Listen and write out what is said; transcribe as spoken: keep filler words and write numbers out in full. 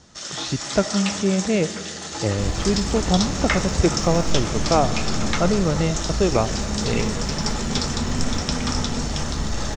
知った関係で、えー、中立を保った形で関わったりとか、あるいはね、例えば、えー